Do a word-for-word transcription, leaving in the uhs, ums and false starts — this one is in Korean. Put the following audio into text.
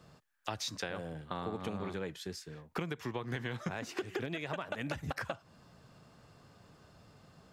아 진짜요? 네, 아. 고급 정보를 제가 입수했어요. 그런데 불박 내면? 아 그런 얘기 하면 안 된다니까.